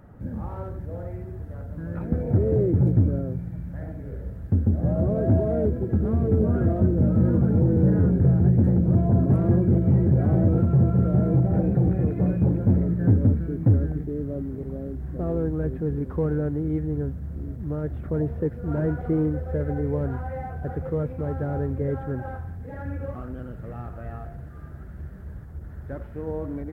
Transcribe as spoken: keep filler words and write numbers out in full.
Following lecture was recorded on the evening of March twenty-sixth, nineteen seventy-one at the Cross Maidan engagement.